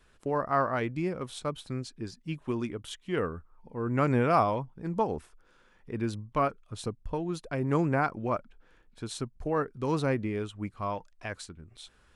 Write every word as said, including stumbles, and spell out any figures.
for our idea of substance is equally obscure, or none at all, in both. It is but a supposed I know not what to support those ideas we call accidents.